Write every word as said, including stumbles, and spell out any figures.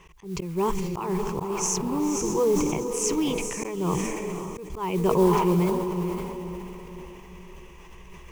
"Under rough bark lie smooth wood and sweet kernel," replied the old woman.